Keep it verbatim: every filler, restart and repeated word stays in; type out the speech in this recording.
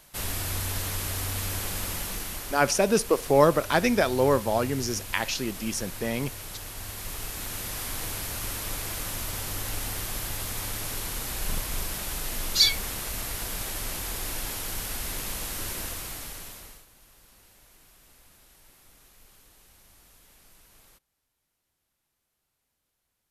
Now, I've said this before, but I think that lower volumes is actually a decent thing.